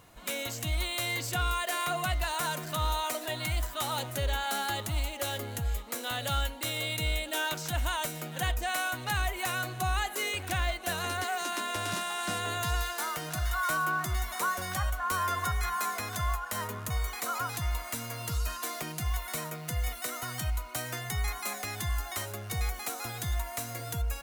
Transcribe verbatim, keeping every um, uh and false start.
گشتی شارع و گرد خار ملی خاطره دیرن الان دیری نقش هست رتم مریم بازی کردن